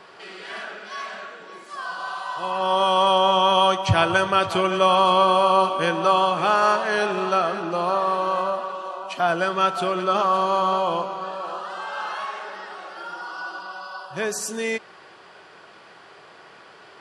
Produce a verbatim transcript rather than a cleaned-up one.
کلمت لا اله الا الله کلمت لا حسنی